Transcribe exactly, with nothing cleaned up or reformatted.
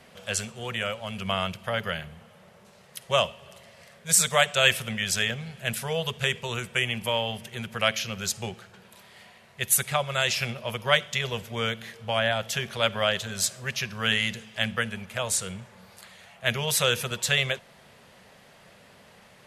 as an audio on-demand program. Well, this is a great day for the museum and for all the people who've been involved in the production of this book. It's the culmination of a great deal of work by our two collaborators, Richard Reid and Brendan Kelson, and also for the team at